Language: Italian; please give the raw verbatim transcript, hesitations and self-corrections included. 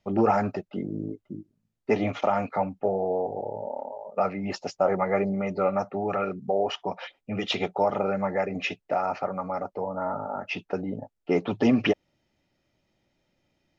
o durante ti, ti- ti rinfranca un po' la vista, stare magari in mezzo alla natura, al bosco, invece che correre magari in città, fare una maratona cittadina, che è tutta in piedi.